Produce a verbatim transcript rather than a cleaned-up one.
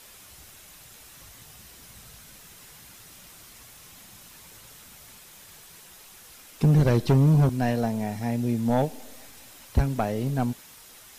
Kính thưa đại chúng, hôm nay là ngày hai mươi mốt tháng bảy năm